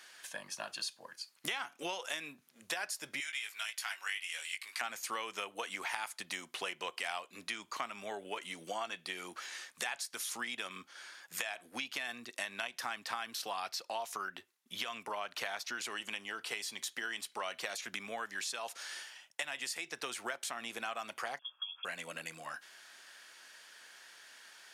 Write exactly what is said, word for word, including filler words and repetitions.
things, not just sports. Yeah, well, and that's the beauty of nighttime radio. You can kind of throw the what you have to do playbook out and do kind of more what you want to do. That's the freedom that weekend and nighttime time slots offered young broadcasters, or even in your case, an experienced broadcaster, to be more of yourself. And I just hate that those reps aren't even out on the practice for anyone anymore.